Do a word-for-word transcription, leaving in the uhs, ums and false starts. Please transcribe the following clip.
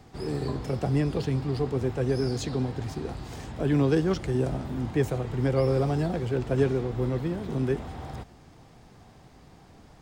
eh, tratamientos e incluso pues, de talleres de psicomotricidad. Hay uno de ellos que ya empieza a la primera hora de la mañana, que es el taller de los buenos días, donde